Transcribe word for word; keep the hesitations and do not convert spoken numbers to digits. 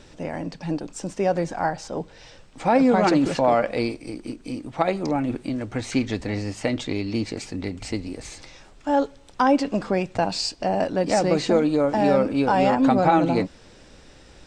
They are independent, since the others are. So, why are you running for a, a, a? Why are you running in a procedure that is essentially elitist and insidious? Well, I didn't create that uh, legislation. Yeah, but you're you're um, you're, you're, you're compounding it.